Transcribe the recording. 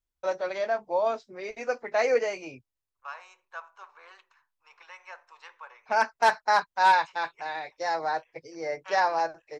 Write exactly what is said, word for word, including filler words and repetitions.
पता चल गया ना बॉस, मेरी तो पिटाई हो जाएगी। भाई तब तो बेल्ट निकलेंगे, तुझे पड़ेगा। क्या बात कही है, क्या बात कही